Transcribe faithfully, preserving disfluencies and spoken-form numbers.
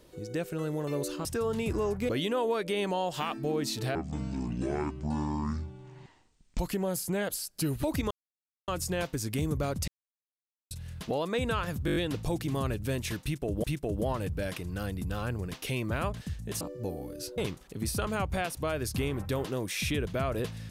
He's definitely one of those hot, still a neat little game. But you know what game all hot boys should have in their library? Pokemon Snap, stupid. Pokemon Snap is a game about While it may not have been the Pokemon adventure people people wanted back in ninety-nine when it came out, it's Hot Boys. If you somehow pass by this game and don't know shit about it,